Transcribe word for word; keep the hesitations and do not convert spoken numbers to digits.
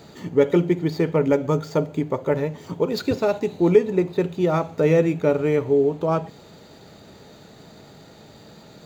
वैकल्पिक विषय पर लगभग सबकी पकड़ है। और इसके साथ ही कॉलेज लेक्चर की आप तैयारी कर रहे हो तो आप